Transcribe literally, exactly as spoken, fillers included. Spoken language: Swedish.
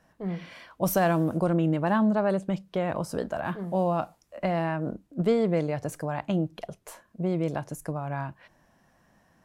Mm. Och så är de, går de in i varandra väldigt mycket och så vidare. Mm. Och eh, vi vill ju att det ska vara enkelt. Vi vill att det ska vara